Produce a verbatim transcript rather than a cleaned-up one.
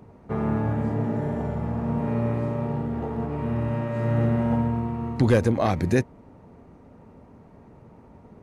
بقاتم آبدت